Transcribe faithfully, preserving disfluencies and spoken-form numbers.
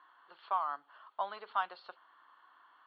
the farm, only to find a